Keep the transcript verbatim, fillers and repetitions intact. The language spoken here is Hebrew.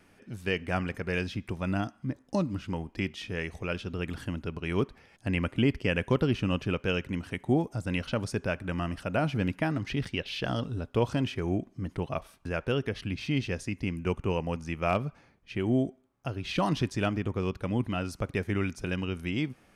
וגם לקבל איזושהי תובנה מאוד משמעותית שיכולה לשדרג לכם את הבריאות. אני מקליט כי הדקות הראשונות של הפרק נמחקו, אז אני עכשיו עושה את ההקדמה מחדש, ומכאן נמשיך ישר לתוכן שהוא מטורף. זה הפרק השלישי שעשיתי עם דוקטור עמוד זיווב, שהוא הראשון שצילמתי איתו כזאת כמות, מאז הספקתי אפילו לצלם רביעי,